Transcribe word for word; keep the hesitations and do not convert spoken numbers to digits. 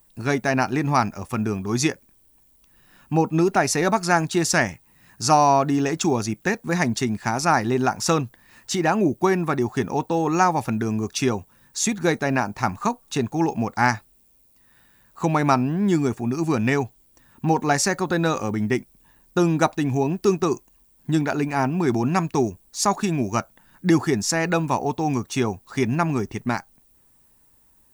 gây tai nạn liên hoàn ở phần đường đối diện. Một nữ tài xế ở Bắc Giang chia sẻ, do đi lễ chùa dịp Tết với hành trình khá dài lên Lạng Sơn, chị đã ngủ quên và điều khiển ô tô lao vào phần đường ngược chiều, suýt gây tai nạn thảm khốc trên quốc lộ một A. Không may mắn như người phụ nữ vừa nêu, một lái xe container ở Bình Định từng gặp tình huống tương tự nhưng đã lĩnh án mười bốn năm tù sau khi ngủ gật, điều khiển xe đâm vào ô tô ngược chiều khiến năm người thiệt mạng.